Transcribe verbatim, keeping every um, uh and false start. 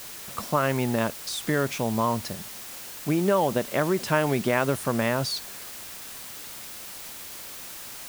climbing that spiritual mountain. We know that every time we gather for Mass,